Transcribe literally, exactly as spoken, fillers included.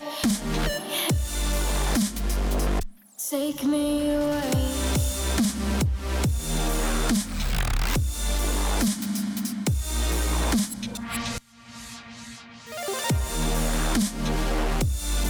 Take me away.